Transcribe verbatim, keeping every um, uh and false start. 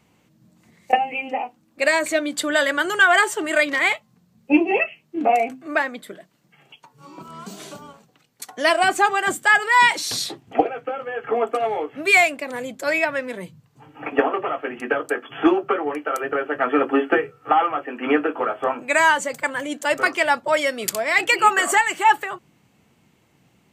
Tan linda. Gracias, mi chula. Le mando un abrazo, mi reina, ¿eh? Uh-huh. Bye. Bye, mi chula. La raza, buenas tardes. Buenas tardes, ¿cómo estamos? Bien, carnalito, dígame, mi rey. Llamando para felicitarte, súper bonita la letra de esa canción, le pusiste alma, sentimiento y corazón. Gracias, carnalito, ahí para que la apoye, mijo, ¿eh? Hay que convencer al jefe.